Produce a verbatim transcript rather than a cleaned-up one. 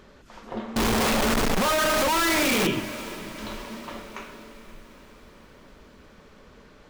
Part three!